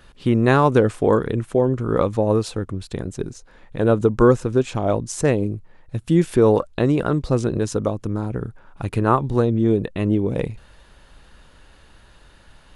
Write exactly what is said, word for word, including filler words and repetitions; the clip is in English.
He now therefore informed her of all the circumstances, and of the birth of the child, saying, "If you feel any unpleasantness about the matter, I cannot blame you in any way."